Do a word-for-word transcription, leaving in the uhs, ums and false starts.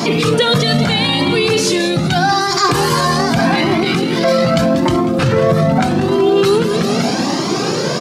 Don't you think we should cry?